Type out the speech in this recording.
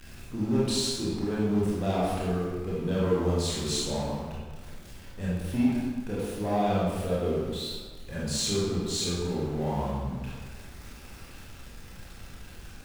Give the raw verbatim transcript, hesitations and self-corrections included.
lips that brim with laughter but never once respond, and feet that fly on feathers and serpent circled wand.